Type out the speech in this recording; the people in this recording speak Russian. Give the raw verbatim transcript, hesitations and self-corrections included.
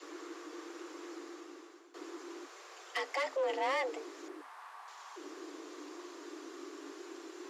А как мы рады!